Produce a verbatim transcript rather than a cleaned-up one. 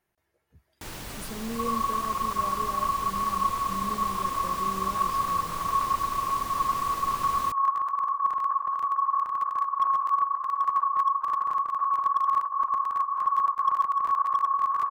Zuzenbide integratiboari dagokionean, muino mailako eredua izango da.